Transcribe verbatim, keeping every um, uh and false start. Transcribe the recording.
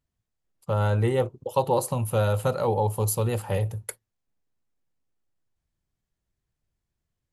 فاللي هي بتبقى خطوة أصلا ف- فارقة أو أو فيصلية في حياتك.